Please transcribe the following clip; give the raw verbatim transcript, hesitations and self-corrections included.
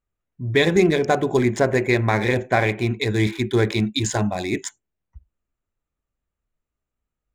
Berdin gertatuko litzateke magrebtarrekin edo ijitoekin izan balitz?